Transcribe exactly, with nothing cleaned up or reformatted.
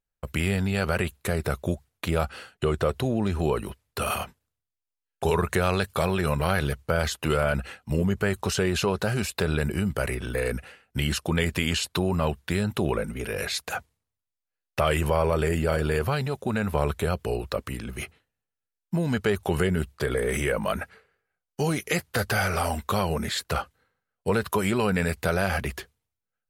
pieniä värikkäitä kukkia, joita tuuli huojuttaa. Korkealle kallion laelle päästyään muumipeikko seisoo tähystellen ympärilleen, niiskuneiti istuu nauttien tuulen vireestä. Taivaalla leijailee vain jokunen valkea poutapilvi. Muumipeikko venyttelee hieman. Voi että täällä on kaunista. Oletko iloinen, että lähdit?